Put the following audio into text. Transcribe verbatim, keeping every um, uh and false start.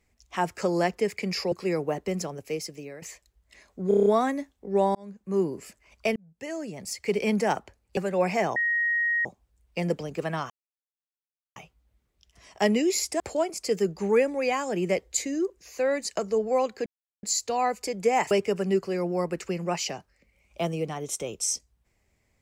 have collective control nuclear weapons on the face of the earth? One wrong move, and billions could end up in heaven or hell in the blink of an eye. A new study points to the grim reality that two-thirds of the world could starve to death in the wake of a nuclear war between Russia and the United States.